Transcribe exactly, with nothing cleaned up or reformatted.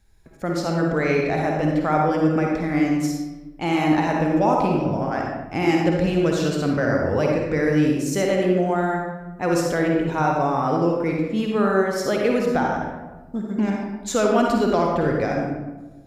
from summer break. I had been traveling with my parents, and I had been walking a lot, and the pain was just unbearable. I could barely sit anymore. I was starting to have uh, low-grade fevers. Like, it was bad. So I went to the doctor again.